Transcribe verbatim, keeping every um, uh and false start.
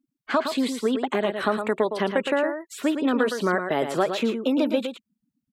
Helps you sleep at a comfortable temperature? Sleep Number smart beds let you individually